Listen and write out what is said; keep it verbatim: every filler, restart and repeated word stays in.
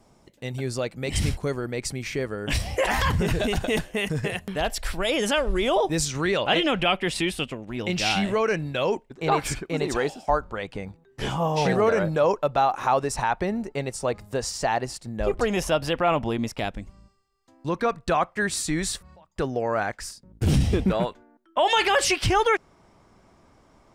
And he was like, makes me quiver, makes me shiver. That's crazy. Is that real? This is real. I didn't know Doctor Seuss was a real and guy. And she wrote a note, and it's, and it's heartbreaking. Oh, she wrote a right. note about how this happened, and it's like the saddest note. Can you bring this up, Zipper? I don't believe me, he's capping. Look up Doctor Seuss fucked a Lorax. Don't. Oh my god, she killed her!